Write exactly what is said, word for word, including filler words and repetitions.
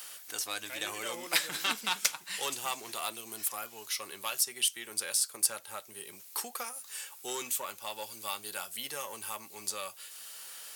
Das war eine Keine Wiederholung. Wiederholung. Und haben unter anderem in Freiburg schon im Waldsee gespielt. Unser erstes Konzert hatten wir im KUKA und vor ein paar Wochen waren wir da wieder und haben unser